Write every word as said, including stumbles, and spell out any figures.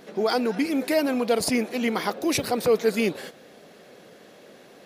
هو أنه بإمكان المدرسين اللي ما حقوش ال خمسة وثلاثين